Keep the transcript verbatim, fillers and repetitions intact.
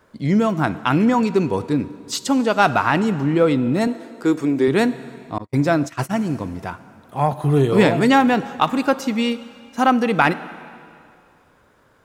유명한 악명이든 뭐든 시청자가 많이 물려있는 그 분들은 어, 굉장한 자산인 겁니다. 아, 그래요? 네, 왜냐하면 아프리카 티비 사람들이 많이